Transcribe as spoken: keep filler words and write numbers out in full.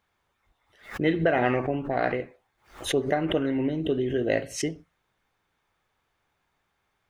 Nel brano compare soltanto nel momento dei suoi versi.